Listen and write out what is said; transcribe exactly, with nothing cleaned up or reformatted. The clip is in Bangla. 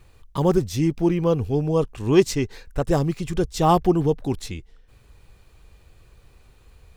আমাদের যে পরিমাণ হোমওয়ার্ক রয়েছে তাতে আমি কিছুটা চাপ অনুভব করছি।